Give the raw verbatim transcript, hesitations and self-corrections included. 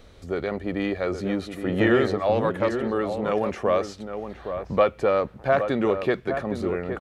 that M P D has used for years, and all of our customers know and trust, but uh, packed into a kit that comes with an